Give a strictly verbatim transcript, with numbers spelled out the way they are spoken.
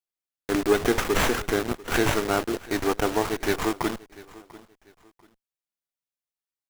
Elle doit être certaine, raisonnable et doit avoir été reconnue.